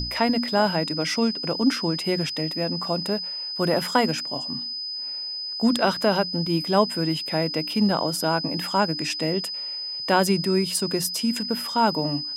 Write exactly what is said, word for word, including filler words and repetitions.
keine Klarheit über Schuld oder Unschuld hergestellt werden konnte, wurde er freigesprochen. Gutachter hatten die Glaubwürdigkeit der Kinderaussagen in Frage gestellt, da sie durch suggestive Befragung